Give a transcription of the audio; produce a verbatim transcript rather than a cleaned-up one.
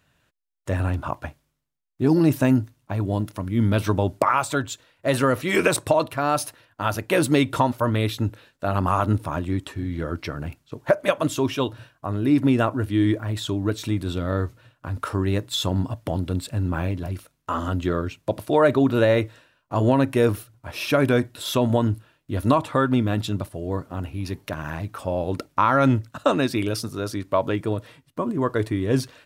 then I'm happy. The only thing I want from you miserable bastards is a review of this podcast, as it gives me confirmation that I'm adding value to your journey. So hit me up on social and leave me that review I so richly deserve, and create some abundance in my life and yours. But before I go today, I want to give a shout out to someone you have not heard me mention before, and he's a guy called Aaron. And as he listens to this, he's probably going, he's probably work out who he is.